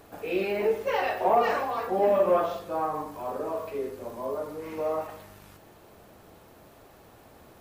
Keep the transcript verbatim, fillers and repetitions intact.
Én azt olvastam a Rakéta magazinban,